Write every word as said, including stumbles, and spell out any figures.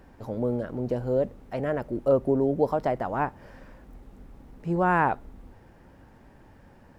ของมึงอ่ะมึงจะเฮิร์ตไอ้นั่นอ่ะกูเออกูรู้กูเข้าใจแต่ว่าพี่ว่า